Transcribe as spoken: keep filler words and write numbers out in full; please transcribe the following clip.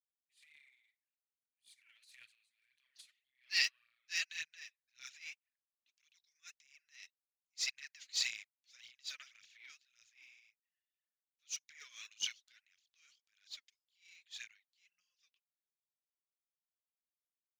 συνεργασία σας, δηλαδή το αξιοποιεί. Ναι, ναι, ναι, ναι. Δηλαδή το πρώτο κομμάτι είναι η συνέντευξη που θα γίνει σε ένα γραφείο, δηλαδή θα σου πει ο άλλος έχω κάνει αυτό, έχω περάσει από εκεί, ξέρω εκείνο, θα το...